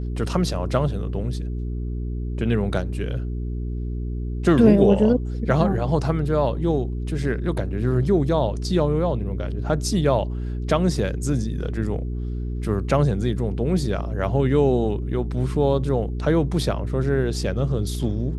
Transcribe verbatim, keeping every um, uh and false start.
就是他们想要彰显的东西，就那种感觉。就是如果然后然后他们就要又就是又感觉就是又要既要又要那种感觉，他既要彰显自己的这种就是彰显自己这种东西啊，然后又又不说这种，他又不想说是显得很俗，